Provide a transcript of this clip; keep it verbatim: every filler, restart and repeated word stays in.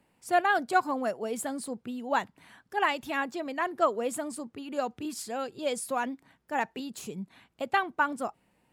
所以咱有足方的维生素 B 一， 再来听这面咱有维生素 B 六、B 十二、叶酸，再来 B 群，会当帮助